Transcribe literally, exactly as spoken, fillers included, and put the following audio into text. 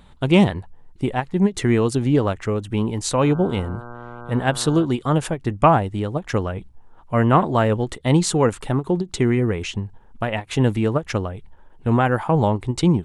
Again, the active materials of the electrodes being insoluble in and absolutely unaffected by the electrolyte are not liable to any sort of chemical deterioration by action of the electrolyte, no matter how long continued.